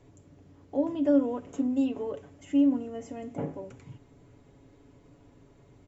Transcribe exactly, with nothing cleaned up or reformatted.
Old Middle Road Killiney Road Sri Muneeswaran Temple